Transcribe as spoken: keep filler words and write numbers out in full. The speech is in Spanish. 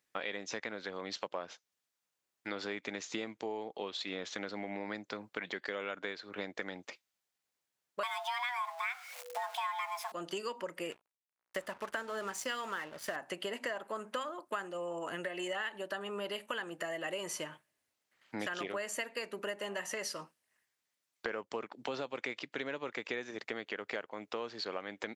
herencia que nos dejó mis papás. No sé si tienes tiempo o si este no es un buen momento, pero yo quiero hablar de eso urgentemente. Bueno, yo la verdad tengo que hablar de eso contigo porque te estás portando demasiado mal. O sea, te quieres quedar con todo cuando en realidad yo también merezco la mitad de la herencia. Me o sea, quiero. No puede ser que tú pretendas eso. Pero, por, o sea, porque, primero, ¿por qué quieres decir que me quiero quedar con todo si solamente